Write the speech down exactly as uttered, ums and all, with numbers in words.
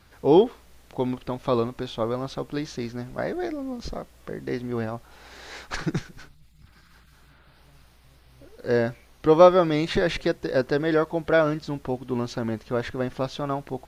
Ou, como estão falando, o pessoal vai lançar o Play seis, né? Vai, vai lançar, per dez mil reais. É, provavelmente acho que é até é até melhor comprar antes um pouco do lançamento, que eu acho que vai inflacionar um pouco